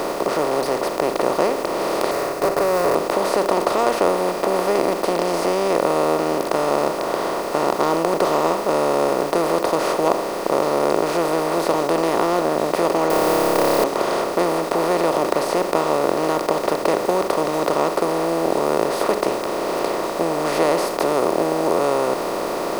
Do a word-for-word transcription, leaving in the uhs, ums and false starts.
je vous expliquerai. Donc, euh, pour cet ancrage, vous pouvez utiliser euh, euh, un moudra euh, de votre choix. Euh, je vais vous en donner un durant la vidéo, mais vous pouvez le remplacer par euh, n'importe quel autre moudra que vous euh, souhaitez, ou geste, ou euh,